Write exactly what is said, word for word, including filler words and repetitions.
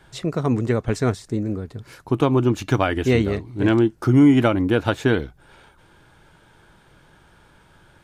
심각한 문제가 발생할 수도 있는 거죠. 그것도 한번 좀 지켜봐야겠습니다. 예, 예, 왜냐하면 예. 금융위기라는 게 사실